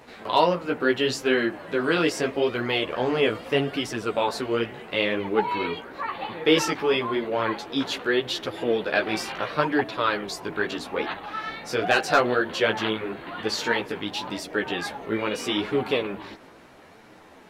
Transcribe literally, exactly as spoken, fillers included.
All of the bridges, they're, they're really simple. They're made only of thin pieces of balsa wood and wood glue. Basically, we want each bridge to hold at least one hundred times the bridge's weight. So that's how we're judging the strength of each of these bridges. We want to see who can